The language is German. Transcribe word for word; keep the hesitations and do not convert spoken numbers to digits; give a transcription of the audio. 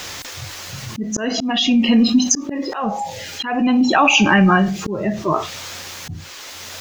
Mit solchen Maschinen kenne ich mich zufällig aus. Ich habe nämlich auch schon einmal, fuhr er fort.